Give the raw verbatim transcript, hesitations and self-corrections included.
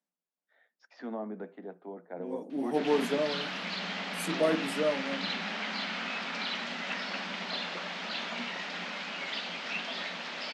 Esqueci o nome daquele ator, cara. O, o, o robôzão, né? Ciborguezão, né?